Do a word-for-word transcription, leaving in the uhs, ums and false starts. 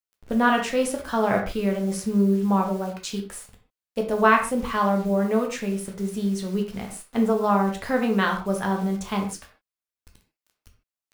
but not a trace of color appeared in the smooth, marble-like cheeks. Yet the waxen pallor bore no trace of disease or weakness, and the large, curving mouth was of an intense